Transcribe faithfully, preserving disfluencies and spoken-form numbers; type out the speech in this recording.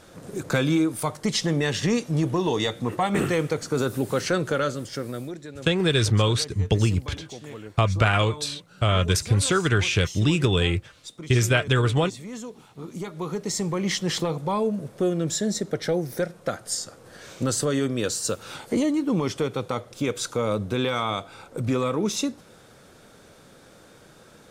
The thing that is most bleeped about uh, this conservatorship legally is that there was one... на свое место. Я не думаю, что это так кепско для Беларуси.